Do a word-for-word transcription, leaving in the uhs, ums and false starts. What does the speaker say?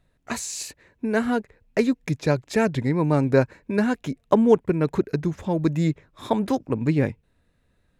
ꯑꯁ, ꯅꯍꯥꯛ ꯑꯌꯨꯛꯀꯤ ꯆꯥꯛ ꯆꯥꯗ꯭ꯔꯤꯉꯩ ꯃꯃꯥꯡꯗ ꯅꯍꯥꯛꯀꯤ ꯑꯃꯣꯠꯄ ꯅꯈꯨꯠ ꯑꯗꯨ ꯐꯥꯎꯕꯗꯤ ꯍꯥꯝꯗꯣꯛꯂꯝꯕ ꯌꯥꯏ꯫